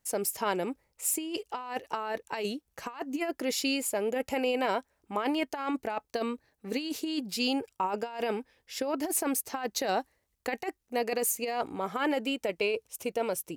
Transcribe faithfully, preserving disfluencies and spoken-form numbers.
संस्थानं C R R I खाद्य कृषि सङ्गठनेन मान्यतां प्राप्तं व्रीहि जीन् आगारं शोधसंस्था च कटक् नगरस्य महानदीतटे स्थितम् अस्ति।